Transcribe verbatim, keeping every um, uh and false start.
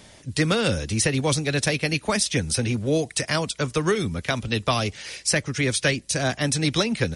demurred. He said he wasn't going to take any questions, and he walked out of the room, accompanied by Secretary of State uh, Antony Blinken.